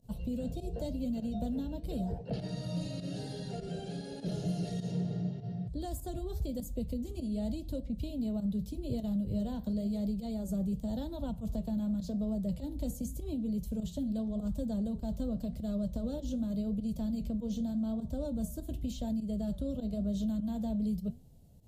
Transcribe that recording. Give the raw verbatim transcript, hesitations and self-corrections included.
پیرۆتەی دەرهێنەری بەرنامەکەیە. لە سەرۆوەختی دەستپێکردنی یاری تۆپی پێی نێوان دوو تیمی ئێران و عێراق لە یاریگای ئازادی تاران راپۆرتەکان ئاماژە بەوە دەکەن کە سیستمی بلیت فرۆشتن لەو وڵاتەدا لەو کاتەوە کە کراوەتەوە ژمارە و بلیتانەی کە بۆ ژنان ماوەتەوە بە سفر پیشانی دەدات و ڕێگە بە ژنان نادا بلیت بکە.